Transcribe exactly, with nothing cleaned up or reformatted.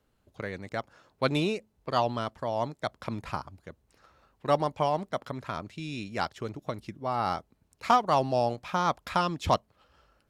ยูเครนนะครับวันนี้เรามาพร้อมกับคำถามครับเรามาพร้อมกับคำถามที่อยากชวนทุกคนคิดว่าถ้าเรามองภาพข้ามช็อต